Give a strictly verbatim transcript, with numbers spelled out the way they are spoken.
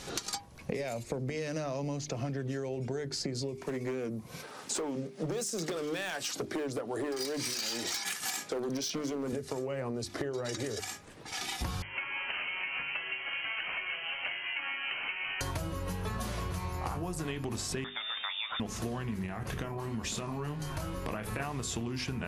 Yeah, for being uh, almost one hundred year old bricks, these look pretty good. So this is going to match the piers that were here originally. So we're just using them a different way on this pier right here. I wasn't able to save flooring in the octagon room or sunroom, but I found the solution that